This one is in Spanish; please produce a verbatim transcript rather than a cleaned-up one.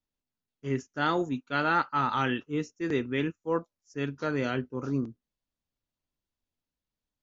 Está ubicada a al este de Belfort, cerca de Alto Rin.